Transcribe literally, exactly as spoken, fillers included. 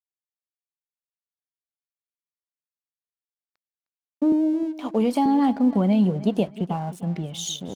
嗯，我觉得加拿大跟国内有一点最大的分别是，